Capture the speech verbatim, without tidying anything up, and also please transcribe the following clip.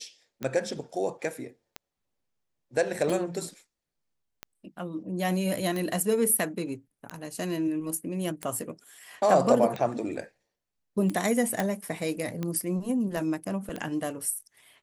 ما كانش بالقوه الكافيه، ده اللي خلانا ايوه. ننتصر. ال- يعني يعني الاسباب اللي سببت علشان ان المسلمين ينتصروا. اه طب برضو طبعا الحمد لله. كنت عايزة أسألك في حاجة. المسلمين لما كانوا في الأندلس